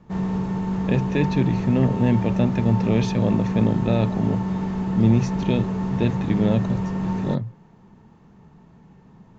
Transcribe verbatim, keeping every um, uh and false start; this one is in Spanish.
Este hecho originó una importante controversia cuando fue nombrada como ministro del Tribunal Constitucional.